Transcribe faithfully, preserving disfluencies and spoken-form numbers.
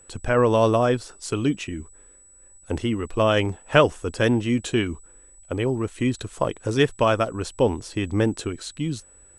to peril our lives, salute you. And he replying, health attend you too. And they all refused to fight, as if by that response he had meant to excuse them.